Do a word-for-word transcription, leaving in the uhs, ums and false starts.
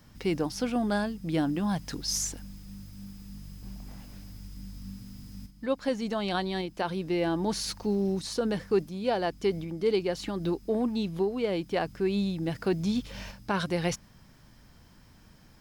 Paix dans ce journal, bienvenue à tous. Le président iranien est arrivé à Moscou ce mercredi à la tête d'une délégation de haut niveau et a été accueilli mercredi par des responsables